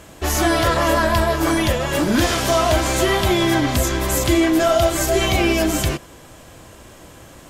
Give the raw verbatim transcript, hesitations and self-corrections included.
Live those dreams, scheme those schemes.